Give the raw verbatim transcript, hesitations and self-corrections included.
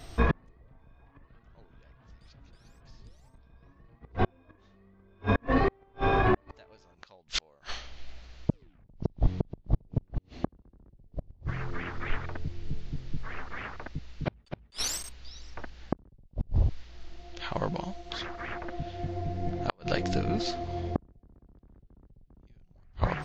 That was uncalled for. Power bombs. I would like those.